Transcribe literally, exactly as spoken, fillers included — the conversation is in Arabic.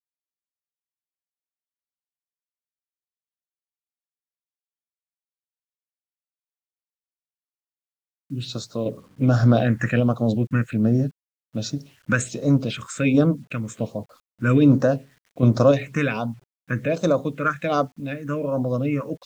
بص يا اسطى، مهما انت كلامك مظبوط مية في المية، ماشي. بس انت شخصيا كمصطفى، لو انت كنت رايح تلعب، انت يا اخي لو كنت رايح تلعب نهائي دوره رمضانيه،